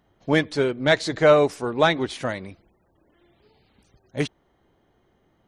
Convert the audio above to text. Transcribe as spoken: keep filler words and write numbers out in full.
went to Mexico for language training.